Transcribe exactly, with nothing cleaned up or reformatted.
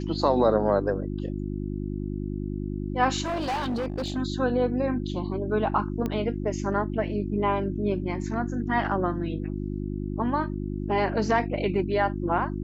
güçlü savlarım var demek ki. Ya şöyle, öncelikle şunu söyleyebilirim ki hani böyle aklım erip de sanatla ilgilendiğim, yani sanatın her alanıyla ama e, özellikle edebiyatla